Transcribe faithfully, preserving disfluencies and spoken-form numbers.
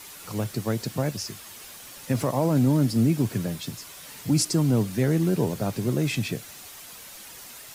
collective right to privacy. And for all our norms and legal conventions, we still know very little about the relationship.